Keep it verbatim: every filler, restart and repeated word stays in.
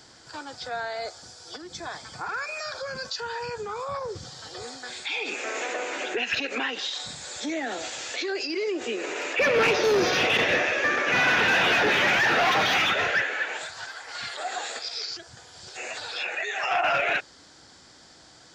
Gonna try it. You try it. I'm not gonna try it, no. Hey, let's get Mike. Yeah, he'll eat anything. Get Mikey.